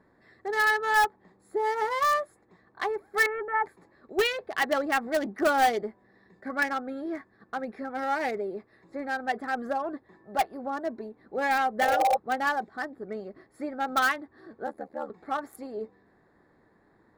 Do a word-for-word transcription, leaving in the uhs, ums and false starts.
And I'm obsessed. Are you free next week? I bet we have really good. Come right on me. I'm in camaraderie. So you're not in my time zone, but you want to be. Where I'll know. Why not a pun to me? See in my mind? Let's fulfill the prophecy.